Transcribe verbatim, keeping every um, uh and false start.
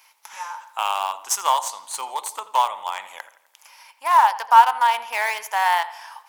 Yeah. Uh, this is awesome. So what's the bottom line here? Yeah, the bottom line here is that